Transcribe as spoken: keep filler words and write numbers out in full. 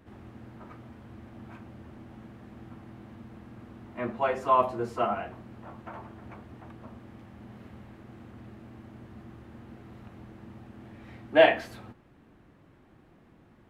and place off to the side. Next,